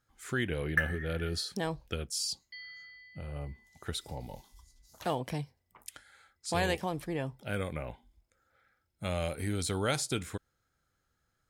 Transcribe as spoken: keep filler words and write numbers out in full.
Frito, you know who that is? No. That's um, Chris Cuomo. Oh, okay. So, why do they call him Frito? I don't know. Uh, he was arrested for